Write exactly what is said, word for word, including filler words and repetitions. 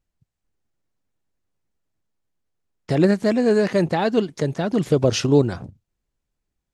ثلاثة ثلاثة ده كان تعادل، كان تعادل في برشلونة.